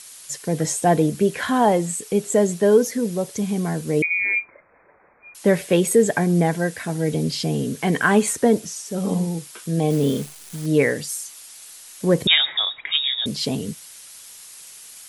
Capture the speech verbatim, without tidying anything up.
for the study because it says those who look to him are radiant. Their faces are never covered in shame. And I spent so many years with my shame.